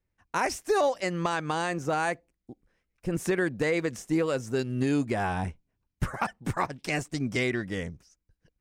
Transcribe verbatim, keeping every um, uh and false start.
I still, in my mind's eye, consider David Steele as the new guy broadcasting Gator games.